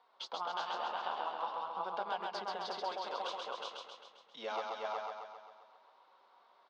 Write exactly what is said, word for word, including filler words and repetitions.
Onko tämä nyt sitten se poikkeus? Ja, ja, ja.